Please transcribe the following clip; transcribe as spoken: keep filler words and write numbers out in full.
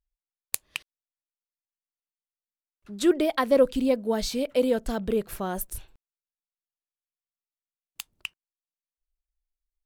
Jude atherũkirie ngwacĩ ĩrĩo ta breakfast.